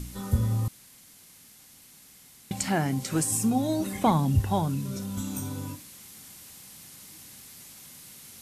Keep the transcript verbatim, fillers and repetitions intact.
Return to a small farm pond.